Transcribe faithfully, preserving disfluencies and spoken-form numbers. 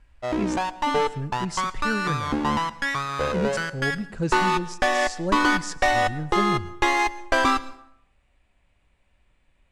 is infinitely superior now. And it's all because he was slightly superior then.